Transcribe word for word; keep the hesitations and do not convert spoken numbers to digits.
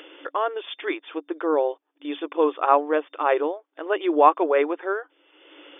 on the streets with the girl, do you suppose I'll rest idle and let you walk away with her?